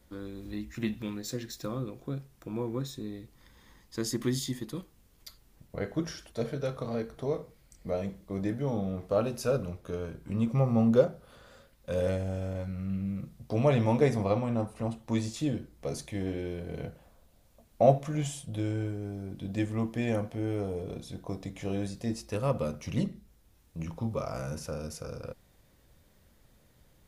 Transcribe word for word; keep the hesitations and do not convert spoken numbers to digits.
euh, véhiculer de bons messages, et cetera. Donc ouais, pour moi, ouais, c'est c'est assez positif. Et toi? Ouais, écoute, je suis tout à fait d'accord avec toi. Bah, au début, on parlait de ça, donc euh, uniquement manga. Euh, pour moi, les mangas, ils ont vraiment une influence positive parce que, en plus de, de développer un peu euh, ce côté curiosité, et cetera, bah, tu lis. Du coup, bah, ça, ça,